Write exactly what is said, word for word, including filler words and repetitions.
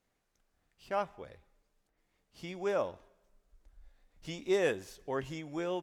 Yahweh. He will. He is, or he will